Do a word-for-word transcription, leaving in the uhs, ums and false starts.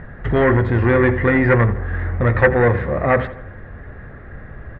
scores, which is really pleasing, and, and a couple of abs